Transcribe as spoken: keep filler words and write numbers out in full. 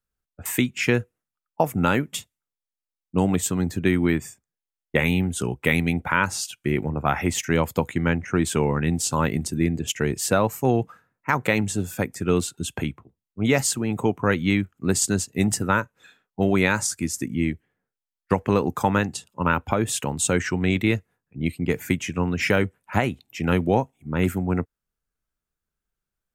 a feature of note, normally something to do with games or gaming past, be it one of our history of documentaries or an insight into the industry itself, or how games have affected us as people. Well, yes, we incorporate you, listeners, into that. All we ask is that you drop a little comment on our post on social media and you can get featured on the show. Hey, do you know what? You may even win a